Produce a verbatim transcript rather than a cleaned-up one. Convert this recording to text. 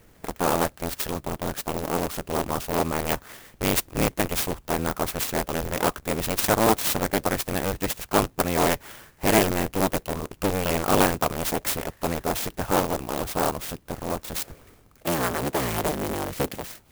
jotka alettiin silloin tuhatyhdeksänsataaluvun alussa tuomaan Suomeen, ja niidenkin suhteen nämä kasvissyöjät olivat hyvin aktiivisia. Ruotsissa vegetaristinen yhdistys kampanjoi hedelmien tuotetun tullien alentamiseksi, että niitä olisi sitten halvemmalla saanut sitten Ruotsista. Ihana, mitä hedelmiä oli citrus?